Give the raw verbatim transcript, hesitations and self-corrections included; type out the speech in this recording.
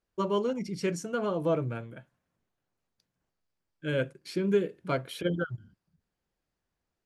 Kalabalığın iç içerisinde va varım ben de. Evet, şimdi bak şöyle